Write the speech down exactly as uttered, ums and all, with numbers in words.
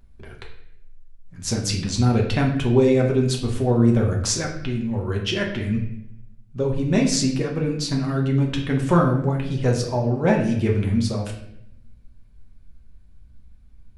And since he does not attempt to weigh evidence before either accepting or rejecting, though he may seek evidence and argument to confirm what he has already given himself,